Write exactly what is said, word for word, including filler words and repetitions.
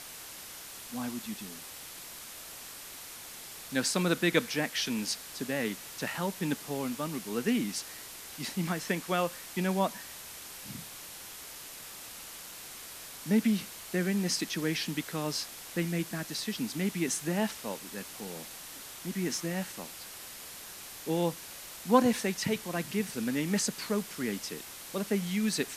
Why would you do it? You know, some of the big objections today to helping the poor and vulnerable are these. You, you might think, well, you know what? Maybe they're in this situation because they made bad decisions. Maybe it's their fault that they're poor. Maybe it's their fault. Or what if they take what I give them and they misappropriate it? What if they use it